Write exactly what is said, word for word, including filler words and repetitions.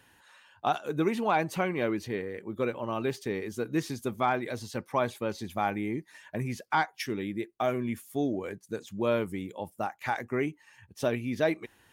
Uh, the reason why Antonio is here, we've got it on our list here, is that this is the value, as I said, price versus value. And he's actually the only forward that's worthy of that category. So he's eight